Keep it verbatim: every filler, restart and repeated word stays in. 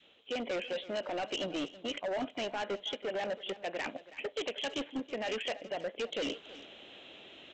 ciętej już rośliny konopi indyjskich o łącznej wadze trzy kilogramy trzysta gramów. Wszystkie te krzaki funkcjonariusze zabezpieczyli.